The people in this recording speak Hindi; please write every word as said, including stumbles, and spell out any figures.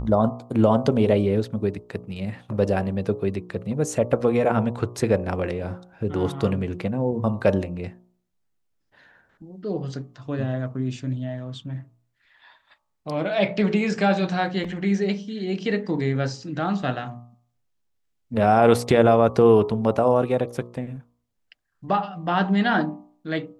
लॉन लॉन तो मेरा ही है, उसमें कोई दिक्कत नहीं है, बजाने में तो कोई दिक्कत नहीं है, बस सेटअप वगैरह हमें खुद से करना पड़ेगा। दोस्तों ने हाँ, मिलके ना वो हम कर लेंगे। वो तो हो सकता, हो जाएगा, कोई इश्यू नहीं आएगा उसमें। और एक्टिविटीज का जो था कि एक्टिविटीज एक ही एक ही रखोगे बस, डांस वाला? यार उसके अलावा तो तुम बताओ और क्या रख सकते हैं। बा, बाद में ना, लाइक